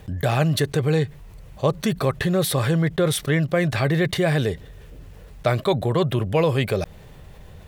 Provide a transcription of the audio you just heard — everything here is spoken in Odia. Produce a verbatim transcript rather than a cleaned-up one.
ଡାନ୍ ଯେତେବେଳେ ଅତି କଠିନ ଶହେ ମିଟର ସ୍ପ୍ରିଣ୍ଟ ପାଇଁ ଧାଡ଼ିରେ ଠିଆ ହେଲେ, ତାଙ୍କ ଗୋଡ଼ ଦୁର୍ବଳ ହୋଇଗଲା।